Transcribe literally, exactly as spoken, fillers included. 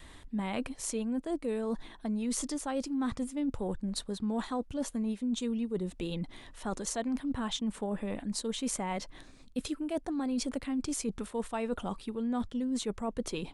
Meg, seeing that the girl, unused to deciding matters of importance, was more helpless than even Julie would have been, felt a sudden compassion for her, and so she said, "If you can get the money to the county seat before five o'clock, you will not lose your property."